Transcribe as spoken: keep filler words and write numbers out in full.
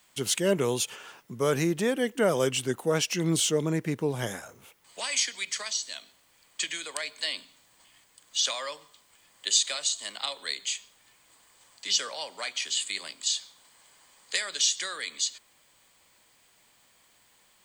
of scandals, but he did acknowledge the questions so many people have. Why should we trust them to do the right thing? Sorrow, disgust, and outrage. These are all righteous feelings. They are the stirrings